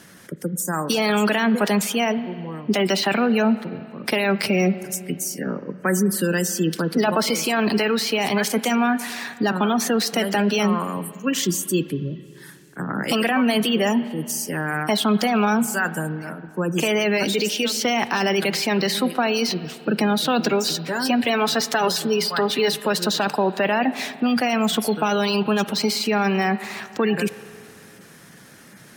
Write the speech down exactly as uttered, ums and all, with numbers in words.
tienen un gran potencial del desarrollo. Creo que la posición de Rusia en este tema la conoce usted también. En gran medida es un tema que debe dirigirse a la dirección de su país, porque nosotros siempre hemos estado listos y dispuestos a cooperar. Nunca hemos ocupado ninguna posición política.